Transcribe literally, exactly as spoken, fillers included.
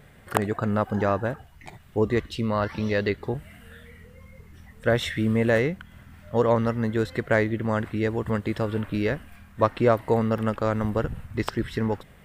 तो ये जो खन्ना पंजाब है बहुत ही अच्छी मार्किंग है, देखो फ्रेश फीमेल है ये। और ऑनर ने जो इसके प्राइस की डिमांड की है वो ट्वेंटी थाउजेंड की है। बाकी आपको ऑनर का नंबर डिस्क्रिप्शन बॉक्स